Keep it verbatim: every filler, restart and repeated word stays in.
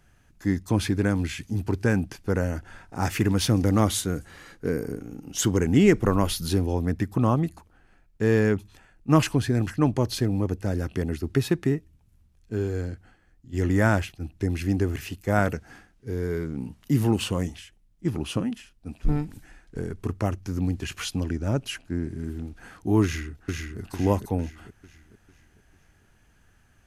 que consideramos importante para a afirmação da nossa uh, soberania, para o nosso desenvolvimento económico. Uh, nós consideramos que não pode ser uma batalha apenas do P C P, uh, e aliás, portanto, temos vindo a verificar uh, evoluções, evoluções, portanto, hum. uh, por parte de muitas personalidades que uh, hoje, hoje colocam